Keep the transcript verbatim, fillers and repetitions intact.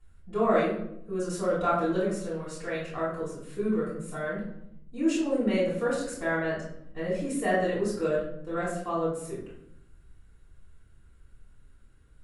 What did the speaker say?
Dory, who was a sort of Doctor Livingstone where strange articles of food were concerned, usually made the first experiment, and if he said that it was good, the rest followed suit.